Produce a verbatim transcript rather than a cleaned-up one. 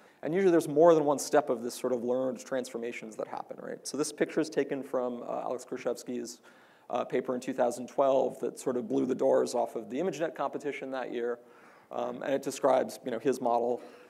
And usually there's more than one step of this sort of learned transformations that happen, right? So this picture is taken from uh, Alex Kruszewski's uh, paper in two thousand twelve that sort of blew the doors off of the ImageNet competition that year. Um, and it describes, you know, his model